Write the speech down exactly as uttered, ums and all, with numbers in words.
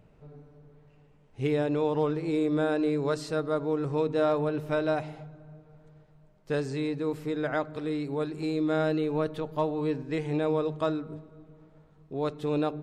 هي نور الإيمان وسبب الهدى والفلاح، تزيد في العقل والإيمان وتقوي الذهن والقلب وتنقي